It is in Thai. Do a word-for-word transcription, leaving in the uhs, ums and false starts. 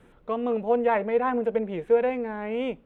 ก็มึงพ่นใหญ่ไม่ได้มึงจะเป็นผีเสื้อได้ไง